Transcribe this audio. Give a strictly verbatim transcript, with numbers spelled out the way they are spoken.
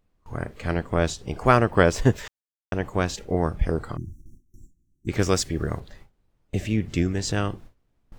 CounterQuest, EncounterQuest, CounterQuest, or Paracon. Because let's be real, if you do miss out,